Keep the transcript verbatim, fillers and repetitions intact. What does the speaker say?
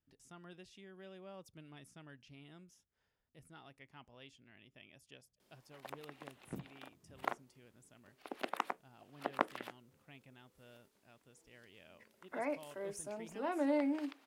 summer this year really well. It's been my summer jams. It's not like a compilation or anything. It's just, it's a really good C D to listen to in the summer. Uh, windows down, cranking out the out the stereo. It Great for some slamming.